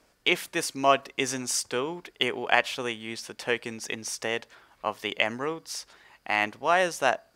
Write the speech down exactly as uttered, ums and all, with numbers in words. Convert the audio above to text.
if this mod is installed, it will actually use the tokens instead of the emeralds. And why is that